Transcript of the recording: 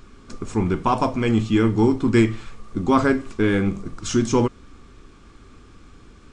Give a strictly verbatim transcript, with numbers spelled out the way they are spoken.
from the pop-up menu here, go to the, go ahead and switch over